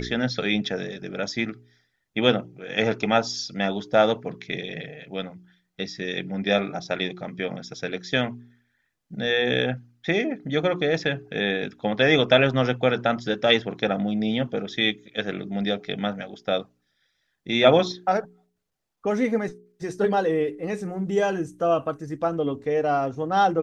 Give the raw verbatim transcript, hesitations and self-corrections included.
selecciones, soy hincha de, de Brasil. Y bueno, es el que más me ha gustado porque, bueno, ese mundial ha salido campeón esta selección. Eh, sí, yo creo que ese, eh, como te digo, tal vez no recuerde tantos detalles porque era muy niño, pero sí es el mundial que más me ha gustado. ¿Y a vos? A ver, corrígeme si estoy mal. Eh, en ese mundial estaba participando lo que era Ronaldo.